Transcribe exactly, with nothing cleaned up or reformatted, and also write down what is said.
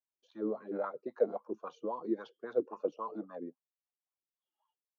Una posició jeràrquica de professor i després de professor emèrit.